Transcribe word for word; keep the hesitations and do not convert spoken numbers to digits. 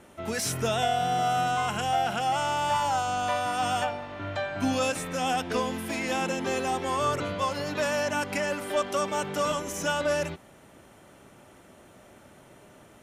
Questa, cuesta confiar en el amor, volver a aquel fotomatón, saber